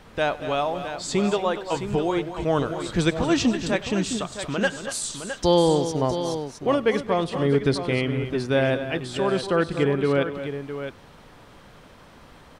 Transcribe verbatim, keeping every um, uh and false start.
that well seem to like avoid corners because the collision detection sucks my nuts. One of the biggest problems for me with this game is that I sort of start to get into it.